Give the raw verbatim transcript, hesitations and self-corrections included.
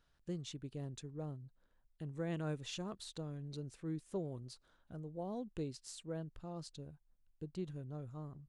Then she began to run, and ran over sharp stones and through thorns, and the wild beasts ran past her, but did her no harm.